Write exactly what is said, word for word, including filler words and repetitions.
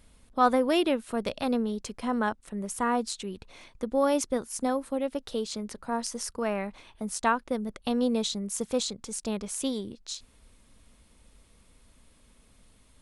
While they waited for the enemy to come up from the side street, the boys built snow fortifications across the square and stocked them with ammunition sufficient to stand a siege.